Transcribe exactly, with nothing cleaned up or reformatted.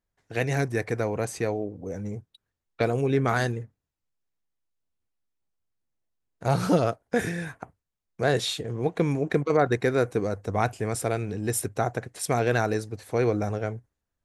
أغاني هادية كده وراسية، ويعني كلامه ليه معاني. اه. ماشي، ممكن ممكن بقى بعد كده تبقى تبعت لي مثلا الليست بتاعتك، تسمع اغاني على سبوتيفاي ولا انغامي؟